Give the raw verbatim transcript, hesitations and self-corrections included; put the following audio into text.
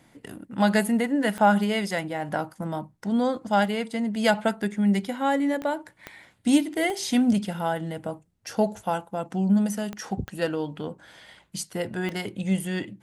Magazin dedin de Fahriye Evcen geldi aklıma. Bunu Fahriye Evcen'in bir yaprak dökümündeki haline bak. Bir de şimdiki haline bak. Çok fark var. Burnu mesela çok güzel oldu. İşte böyle yüzü